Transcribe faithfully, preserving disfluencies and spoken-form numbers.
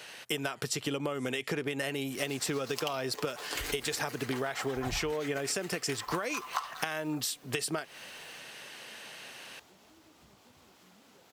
in that particular moment. It could have been any any two other guys, but it just happened to be Rashford and Shaw. You know, Semtex is great, and this match